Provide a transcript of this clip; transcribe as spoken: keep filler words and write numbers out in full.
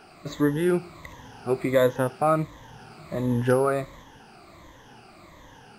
this review. Hope you guys have fun and enjoy.